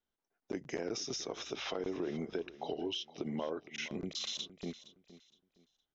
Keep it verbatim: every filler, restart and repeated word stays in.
The gases of the firing that caused the Martians'